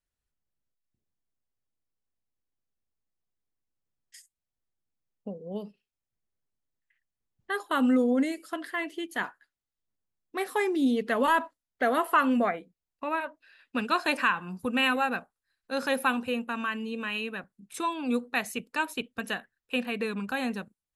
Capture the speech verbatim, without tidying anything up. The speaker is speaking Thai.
โหถ้าความรู้นี่ค่อนข้างที่จะไม่ค่อยมีแต่ว่าแต่ว่าฟังบ่อยเพราะว่าเหมือนก็เคยถามคุณแม่ว่าแบบเออเคยฟังเพลงประมาณนี้ไหมแบบช่วงยุคแปดสิบเก้าสิบมันจะเพลงไทยเดิมมันก็ยังจะ